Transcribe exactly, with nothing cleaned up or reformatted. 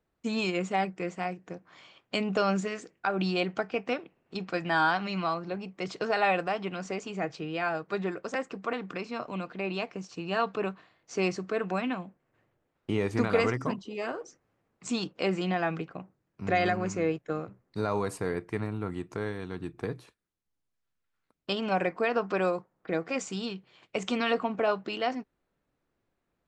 Sí, exacto, exacto. Entonces abrí el paquete y pues nada, mi mouse lo quité. O sea, la verdad, yo no sé si se ha chiviado. Pues yo, lo- o sea, es que por el precio uno creería que es chiviado, pero se ve súper bueno. ¿Y es ¿Tú crees que son inalámbrico? chiviados? Sí, es inalámbrico. Trae la U S B Mm, y todo. la U S B tiene el loguito de Logitech. Ey, no recuerdo, pero creo que sí. Es que no le he comprado pilas,